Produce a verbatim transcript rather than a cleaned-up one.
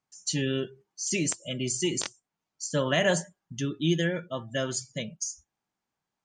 to cease and desist. So let us do either of those things.